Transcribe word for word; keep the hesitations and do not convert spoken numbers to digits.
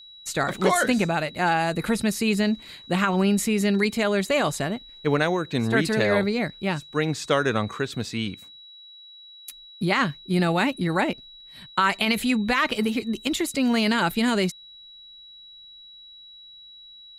start. Let's think about it. Uh, the Christmas season, the Halloween season, retailers, they all set it. Yeah, when I worked in Starts retail, every year. Yeah. Spring started on Christmas Eve. Yeah, you know what? You're right. Uh, and if you back, interestingly enough, you know how they